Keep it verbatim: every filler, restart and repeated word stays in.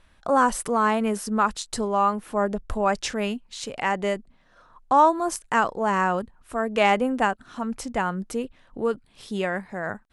"Last line is much too long for the poetry," she added, almost out loud, forgetting that Humpty Dumpty would hear her.